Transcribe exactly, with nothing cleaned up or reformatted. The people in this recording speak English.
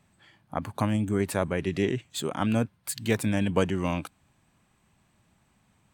are becoming greater by the day. So I'm not getting anybody wrong.